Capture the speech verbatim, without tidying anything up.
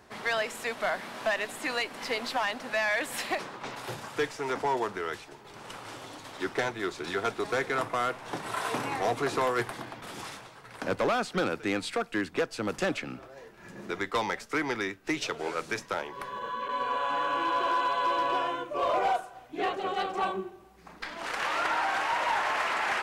Really super, but it's too late to change mine to theirs. Sticks in the forward direction. You can't use it. You had to take it apart. Awfully sorry. At the last minute, the instructors get some attention. They become extremely teachable at this time.